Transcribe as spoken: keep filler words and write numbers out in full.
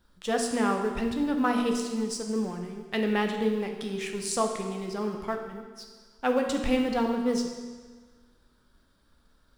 Just now, repenting of my hastiness of the morning, and imagining that Guiche was sulking in his own apartments, I went to pay Madame a visit.